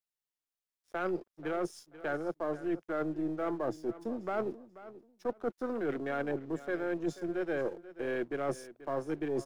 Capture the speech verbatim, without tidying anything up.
Sen biraz kendine fazla yüklendiğinden bahsettin. Ben çok katılmıyorum. Yani bu sene öncesinde de e, biraz fazla bir